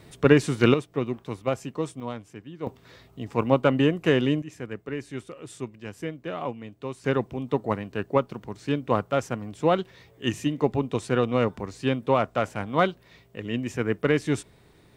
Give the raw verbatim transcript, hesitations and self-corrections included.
Los precios de los productos básicos no han cedido. Informó también que el índice de precios subyacente aumentó cero punto cuarenta y cuatro por ciento a tasa mensual y cinco punto cero nueve por ciento a tasa anual. El índice de precios